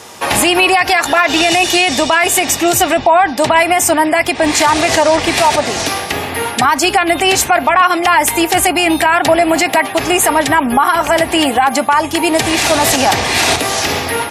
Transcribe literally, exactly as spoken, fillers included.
जी media के अखबार DNA की दुबई से एक्सक्लूसिव रिपोर्ट। दुबई में सुनंदा की पंचानवे करोड़ की प्रॉपर्टी। मांझी का नीतीश पर बड़ा हमला, इस्तीफे से भी इनकार, बोले मुझे कठपुतली समझना महागलती। राज्यपाल की भी नीतीश को नसीहत।